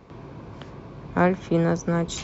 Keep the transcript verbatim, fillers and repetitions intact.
альфина значит